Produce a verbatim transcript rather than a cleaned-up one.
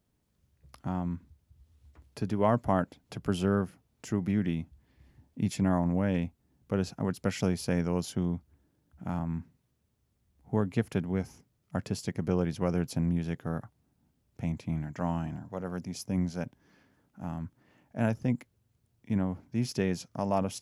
um, to do our part to preserve true beauty, each in our own way. But I would especially say those who um, who are gifted with artistic abilities, whether it's in music or painting or drawing or whatever, these things that, um, and I think, you know, these days a lot of